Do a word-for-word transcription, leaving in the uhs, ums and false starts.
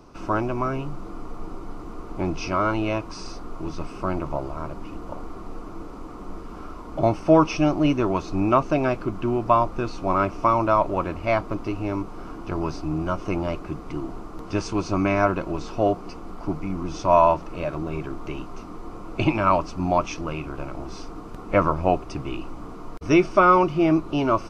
friend of mine, and Johnny X was a friend of a lot of people. Unfortunately, there was nothing I could do about this. When I found out what had happened to him, there was nothing I could do. This was a matter that was hoped could be resolved at a later date. And now it's much later than it was ever hoped to be. They found him in a